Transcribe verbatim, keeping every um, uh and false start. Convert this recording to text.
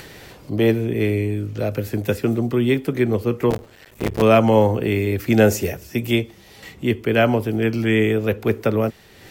ver eh, la presentación de un proyecto que nosotros eh, podamos eh, financiar. Así que y esperamos tenerle respuesta lo antes.